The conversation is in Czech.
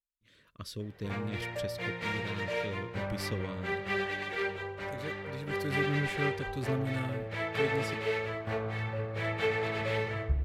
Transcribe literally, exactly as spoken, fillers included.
A jsou téměř přes kopírák opisovány. Takže když bych to zjednodušil, tak to znamená klidně si